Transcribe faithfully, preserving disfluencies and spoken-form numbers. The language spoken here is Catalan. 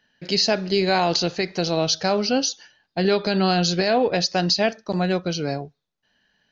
A qui sap lligar els efectes a les causes, allò que no es veu és tan cert com allò que es veu.